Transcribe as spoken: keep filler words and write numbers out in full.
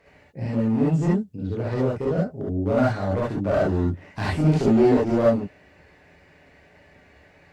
احنا ننزل نزول حلوة كده، وانا هعرفك بقى ال... هحكي لك الليلة دي بقى